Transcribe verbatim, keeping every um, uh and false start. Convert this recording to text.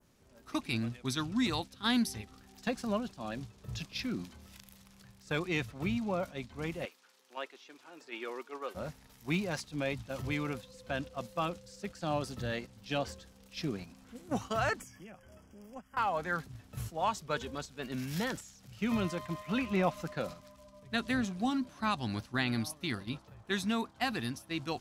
Cooking was a real time saver. It takes a lot of time to chew. So if we were a great ape, like a chimpanzee or a gorilla, we estimate that we would have spent about six hours a day just chewing. What? Yeah. Wow, their floss budget must have been immense. Humans are completely off the curve. Now, there's one problem with Wrangham's theory. There's no evidence they built